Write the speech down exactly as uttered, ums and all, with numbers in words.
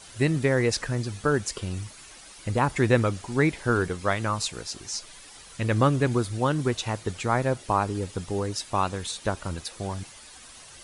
Then various kinds of birds came, and after them a great herd of rhinoceroses, and among them was one which had the dried-up body of the boy's father stuck on its horn.